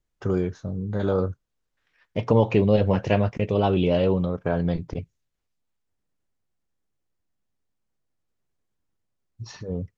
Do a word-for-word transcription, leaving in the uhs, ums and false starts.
True, son de los... Es como que uno demuestra más que todo la habilidad de uno realmente. Sí.